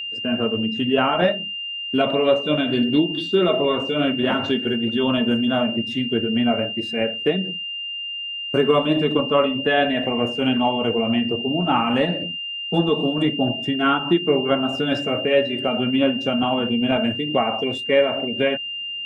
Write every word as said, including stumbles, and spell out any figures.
assistenza domiciliare, l'approvazione del D U P S, l'approvazione del bilancio di previsione duemilaventicinque duemilaventisette, regolamento dei controlli interni e approvazione del nuovo regolamento comunale, fondo comuni confinanti, programmazione strategica duemiladiciannove duemilaventiquattro, scheda progetti